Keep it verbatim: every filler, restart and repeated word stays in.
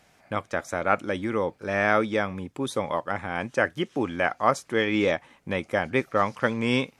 นอกจากสหรัฐและยุโรปแล้วยังมีผู้ส่งออกอาหารจากญี่ปุ่นและออสเตรเลียในการเรียกร้องครั้งนี้